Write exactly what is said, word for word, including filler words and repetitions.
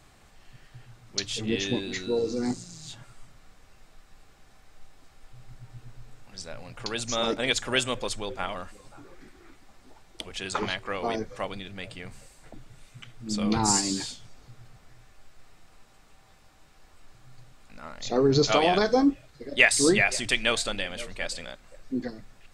Which, so which is... Which one is that? What is that one? Charisma. Like, I think it's Charisma plus Willpower. Which is a macro five. we probably need to make you. So Nine. It's... Nine. So I resist oh, all yeah. of that then? Yes, yes. Yeah, so you take no stun damage from casting that. Okay.